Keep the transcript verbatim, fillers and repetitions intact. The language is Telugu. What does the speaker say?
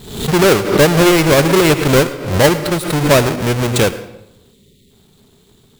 తొంభై ఐదు అడుగుల ఎత్తులో బౌద్ధ స్తూపాలు నిర్మించారు.